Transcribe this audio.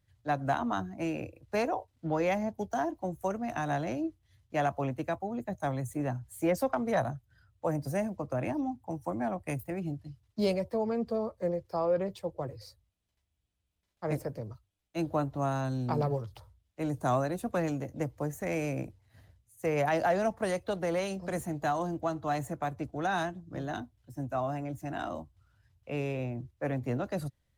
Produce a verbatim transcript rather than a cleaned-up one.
las damas, eh, pero voy a ejecutar conforme a la ley y a la política pública establecida. Si eso cambiara, pues entonces ejecutaríamos conforme a lo que esté vigente. ¿Y en este momento el Estado de Derecho cuál es para en, este tema? En cuanto al, al aborto. El Estado de Derecho, pues el de, después se, se hay, hay unos proyectos de ley presentados en cuanto a ese particular, ¿verdad? Presentados en el Senado, eh, pero entiendo que eso